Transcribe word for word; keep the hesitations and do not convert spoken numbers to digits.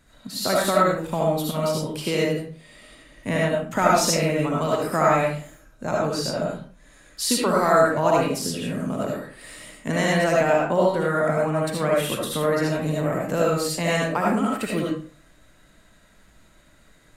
I started with poems when I was a little kid, and I'm proud to say I made my mother cry. That was a super hard audience as your mother. And then as I got older, I went on to write short stories, and I began to write those. And I'm not particularly